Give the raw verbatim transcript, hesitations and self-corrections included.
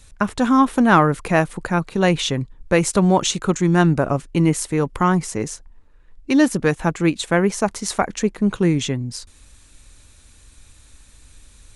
After half an hour of careful calculation, based on what she could remember of Innisfield prices, Elizabeth had reached very satisfactory conclusions.